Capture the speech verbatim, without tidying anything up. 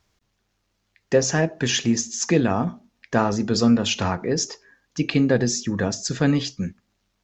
Deshalb beschließt Scylla, da sie besonders stark ist, die Kinder des Judas zu vernichten.